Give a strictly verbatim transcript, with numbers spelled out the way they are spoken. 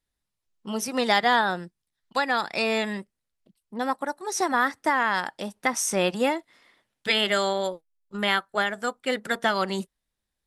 Muy similar a, bueno, em, no me acuerdo cómo se llamaba esta, esta serie, pero me acuerdo que el protagonista